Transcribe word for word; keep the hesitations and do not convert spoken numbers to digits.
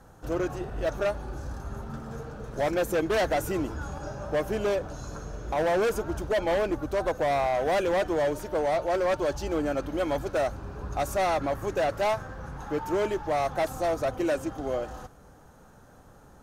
Authority EPRA wamesembea kasini kwa vile hawawezi kuchukua maoni kutoka kwa wale watu wahusika, wale watu wa chini wenye wanatumia mafuta, hasa mafuta ya taa, petroli kwa kazi zao za kila siku.